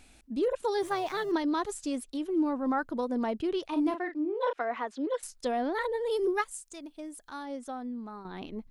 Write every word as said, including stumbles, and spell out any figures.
Beautiful as I am, my modesty is even more remarkable than my beauty, and never, never has Mister Lanolin rested his eyes on mine.